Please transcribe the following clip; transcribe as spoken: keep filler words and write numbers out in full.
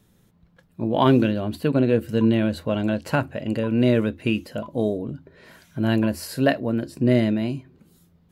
Well, what I'm going to do, I'm still going to go for the nearest one. I'm going to tap it and go near repeater all, and then I'm going to select one that's near me,